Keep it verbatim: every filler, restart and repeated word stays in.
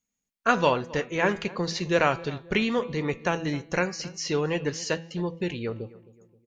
A volte è anche considerato il primo dei metalli di transizione del settimo periodo.